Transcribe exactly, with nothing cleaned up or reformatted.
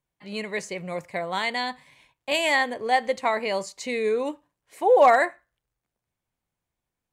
the University of North Carolina and led the Tar Heels to four